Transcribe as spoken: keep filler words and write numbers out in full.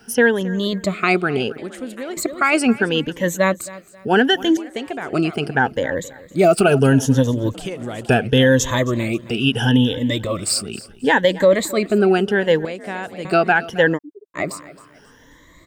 necessarily need to hibernate, which was really surprising for me because that's one of the things you think about when you think about bears. Yeah, that's what I learned since I was a little kid, right? That bears hibernate, they eat honey, and they go to sleep. Yeah, they go to sleep in the winter, they wake up, they go back to their normal lives.